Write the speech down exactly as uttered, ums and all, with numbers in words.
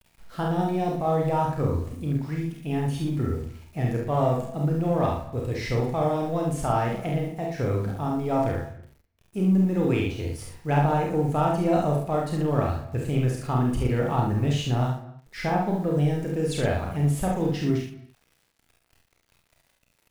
Hananiah bar Yaakov in Greek and Hebrew, and above a menorah with a shofar on one side and an etrog on the other. In the Middle Ages, Rabbi Ovadia of Bartanura, the famous commentator on the Mishnah, traveled the land of Israel, and several Jewish